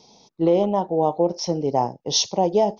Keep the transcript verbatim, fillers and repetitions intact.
Lehenago agortzen dira sprayak